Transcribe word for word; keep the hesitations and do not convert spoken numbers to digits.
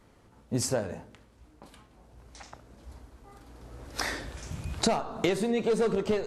있어야 돼. 자, 예수님께서 그렇게